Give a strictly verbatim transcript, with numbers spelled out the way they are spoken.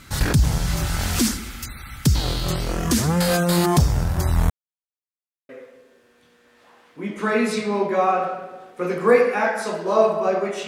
We praise you, O God, for the great acts of love by which